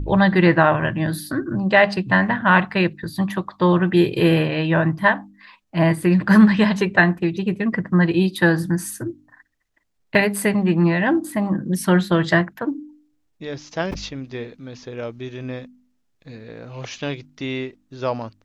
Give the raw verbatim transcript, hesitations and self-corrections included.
Ona göre davranıyorsun. Gerçekten de harika yapıyorsun. Çok doğru bir e, yöntem. E, senin konuda gerçekten tebrik ediyorum. Kadınları iyi çözmüşsün. Evet, seni dinliyorum. Senin bir soru soracaktın. Ya sen şimdi mesela birini e, hoşuna gittiği zaman